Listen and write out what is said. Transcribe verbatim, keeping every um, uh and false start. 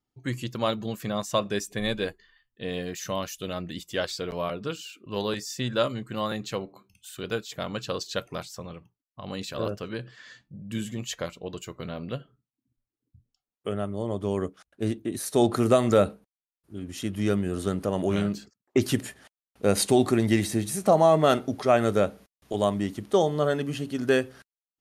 Büyük ihtimal bunun finansal desteğine de e, şu an şu dönemde ihtiyaçları vardır. Dolayısıyla mümkün olan en çabuk sürede çıkarmaya çalışacaklar sanırım. Ama inşallah evet. tabii düzgün çıkar. O da çok önemli. Önemli olan o, doğru. E, e, Stalker'dan da bir şey duyamıyoruz. Hani tamam, oyun evet. ekip e, Stalker'ın geliştiricisi tamamen Ukrayna'da olan bir ekipti. Onlar hani bir şekilde